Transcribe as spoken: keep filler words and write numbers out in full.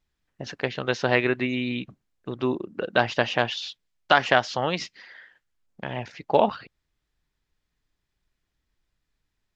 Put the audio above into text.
Essa questão dessa regra de, do, do- das taxa, taxações é, ficou